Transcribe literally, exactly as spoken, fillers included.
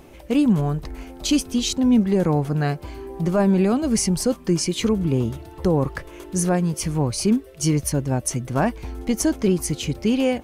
Ремонт. Частично меблировано. два миллиона восемьсот тысяч рублей. Торг. Звоните восемь девятьсот двадцать два пятьсот тридцать четыре